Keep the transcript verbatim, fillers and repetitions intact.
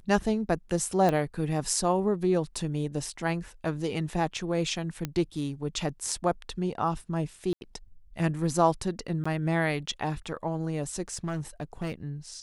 Nothing but this letter could have so revealed to me the strength of the infatuation for Dickie which had swept me off my feet and resulted in my marriage after only a six-month acquaintance.